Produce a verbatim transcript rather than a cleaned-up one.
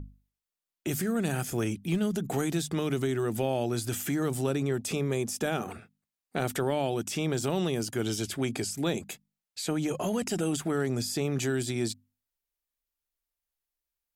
If you're an athlete, you know the greatest motivator of all is the fear of letting your teammates down. After all, a team is only as good as its weakest link, so you owe it to those wearing the same jersey as